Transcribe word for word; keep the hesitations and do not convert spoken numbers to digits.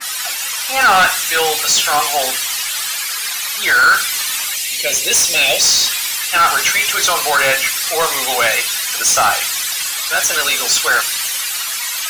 cannot build a stronghold here because this mouse cannot retreat to its own board edge or move away to the side. So that's an illegal square.